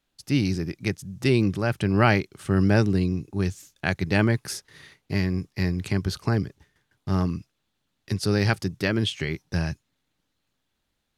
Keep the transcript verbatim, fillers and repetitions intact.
Stees, it gets dinged left and right for meddling with academics and and campus climate. Um, and so they have to demonstrate that